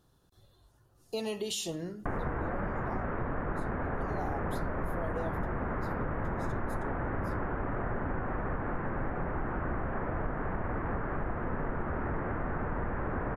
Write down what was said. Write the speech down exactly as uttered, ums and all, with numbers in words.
In addition, the Warren Lab also open labs on Friday afternoons for interested students.